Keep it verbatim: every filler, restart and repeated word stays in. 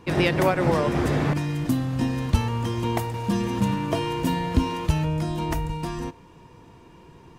of the underwater world.